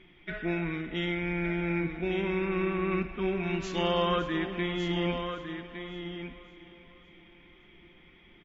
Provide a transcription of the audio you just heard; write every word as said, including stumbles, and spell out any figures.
إن كنتم صادقين